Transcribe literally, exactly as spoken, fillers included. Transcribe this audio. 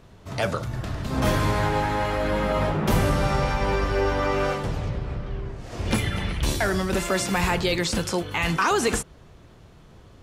ever. I remember the first time I had Jägerschnitzel, and I was excited.